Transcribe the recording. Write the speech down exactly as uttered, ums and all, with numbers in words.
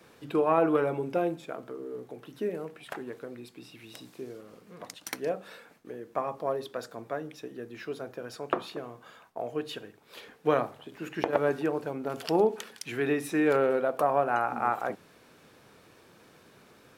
littoral ou à la montagne, c'est un peu compliqué, hein, puisqu'il y a quand même des spécificités euh, particulières. Mais par rapport à l'espace campagne, il y a des choses intéressantes aussi à, à en retirer. Voilà, c'est tout ce que j'avais à dire en termes d'intro. Je vais laisser euh, la parole à... à, à...